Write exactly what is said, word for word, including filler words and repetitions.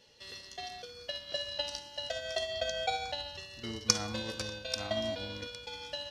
ดูน้ำดูน้ำ